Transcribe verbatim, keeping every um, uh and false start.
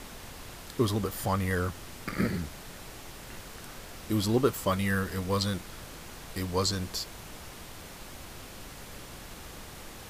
it was a little bit funnier. It was a little bit funnier. It wasn't, it wasn't,